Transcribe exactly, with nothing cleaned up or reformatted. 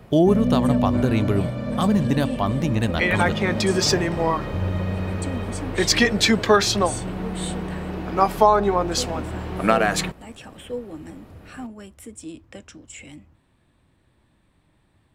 ഓരോ തവണ പന്തെറിയുമ്പോഴും അവൻ എന്തിനാ പന്ത് ഇങ്ങനെ നക്കുന്നത്? I can't do this anymore. It's getting too personal. I'm not following you on this one. I'm not asking. 来挑唆我们捍卫自己的主权。